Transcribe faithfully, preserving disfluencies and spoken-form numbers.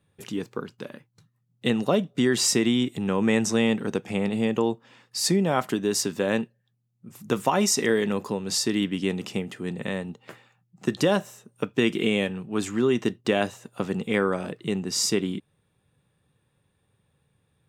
fiftieth birthday. And like Beer City in No Man's Land or the Panhandle, soon after this event, the Vice area in Oklahoma City began to come to an end. The death of Big Ann was really the death of an era in the city.